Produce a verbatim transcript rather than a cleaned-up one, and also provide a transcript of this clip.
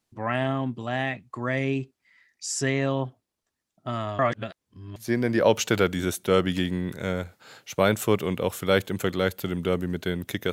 brown, black, gray, sail. Uh, Was sehen denn die Hauptstädter dieses Derby gegen äh, Schweinfurt und auch vielleicht im Vergleich zu dem Derby mit den Kickers?